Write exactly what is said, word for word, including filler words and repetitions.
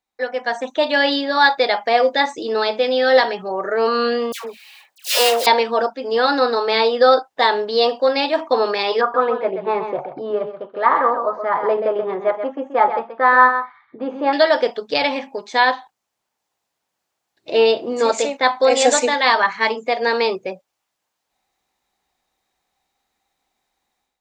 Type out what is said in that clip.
Lo que pasa es que yo he ido a terapeutas y no he tenido la mejor, um, eh, la mejor opinión, o no me ha ido tan bien con ellos como me ha ido con la inteligencia. Y es que claro, o sea, la inteligencia artificial te está diciendo lo que tú quieres escuchar, eh, no sí, te sí, está poniendo sí. a trabajar internamente.